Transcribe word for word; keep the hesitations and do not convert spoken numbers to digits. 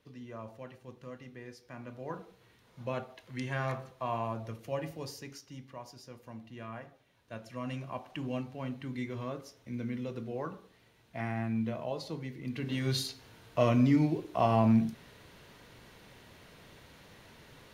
to the uh, forty-four thirty based Panda board, but we have uh, the forty-four sixty processor from T I that's running up to one point two gigahertz in the middle of the board. And uh, also we've introduced a new um,